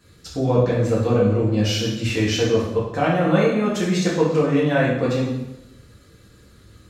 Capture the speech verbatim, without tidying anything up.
współorganizatorem również dzisiejszego spotkania. No i oczywiście pozdrowienia i podziękowania